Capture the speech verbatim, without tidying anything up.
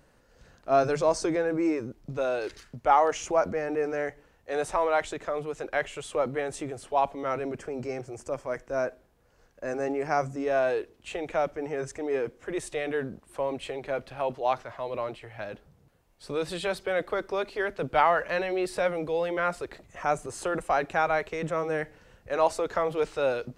Uh, there's also going to be the Bauer sweatband in there, and this helmet actually comes with an extra sweatband so you can swap them out in between games and stuff like that. And then you have the uh, chin cup in here. This is going to be a pretty standard foam chin cup to help lock the helmet onto your head. So this has just been a quick look here at the Bauer N M E seven goalie mask that has the certified cat eye cage on there, and also comes with the